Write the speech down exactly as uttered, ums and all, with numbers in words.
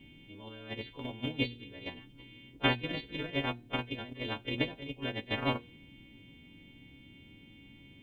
Mi modo de ver es como muy Spielbergiana. Para Steven Spielberg era prácticamente la primera película de terror